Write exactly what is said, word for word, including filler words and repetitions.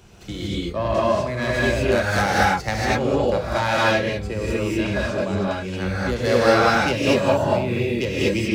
ที่ก็ไม่น่าเชื่อจากแชมป์โลกกับกลายเป็นเชลซีในปัจจุบันนี้เรียกได้ว่าเปลี่ยนโลกของเปลี่ยน